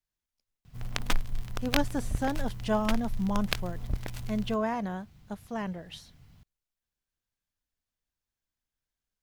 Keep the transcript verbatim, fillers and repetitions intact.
He was the son of John of Montfort and Joanna of Flanders.